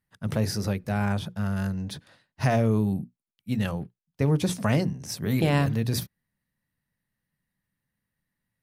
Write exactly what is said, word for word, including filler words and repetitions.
and places like that, and how, you know, they were just friends, really. Yeah. And they just